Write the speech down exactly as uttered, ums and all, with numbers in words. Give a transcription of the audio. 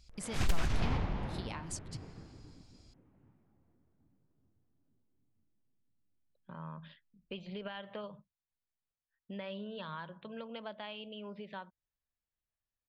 "Is it dark yet?" he asked. हाँ, पिछली बार तो नहीं यार, तुम लोग ने बताया ही नहीं उस हिसाब